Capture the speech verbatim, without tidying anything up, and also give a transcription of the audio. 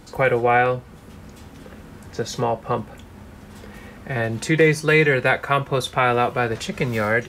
quite a while. It's a small pump. And two days later, that compost pile out by the chicken yard